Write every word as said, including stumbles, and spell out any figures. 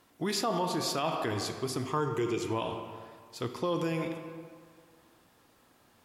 We sell mostly soft goods with some hard goods as well. So clothing,